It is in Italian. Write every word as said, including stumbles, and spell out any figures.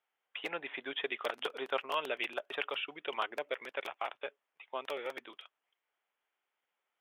Pieno di fiducia e di coraggio, ritornò alla villa e cercò subito Magda per metter la parte di quanto aveva veduto.